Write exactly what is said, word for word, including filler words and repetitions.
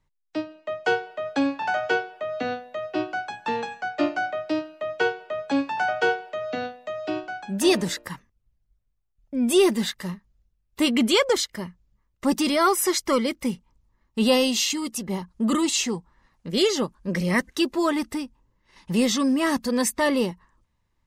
Дедушка. Дедушка, ты где, дедушка? Потерялся, что ли, ты? Я ищу тебя, грущу. Вижу, грядки политы. Вижу мяту на столе.